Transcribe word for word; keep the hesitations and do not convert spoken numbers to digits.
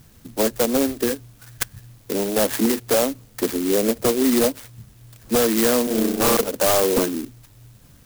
Supuestamente, en una fiesta que se dio en estos días, me habían atracado allí.